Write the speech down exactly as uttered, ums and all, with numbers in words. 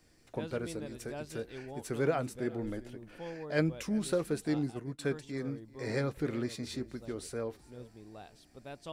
comparison. It's a, it's, a, it's a very unstable metric. And true self-esteem is rooted in a healthy relationship with yourself.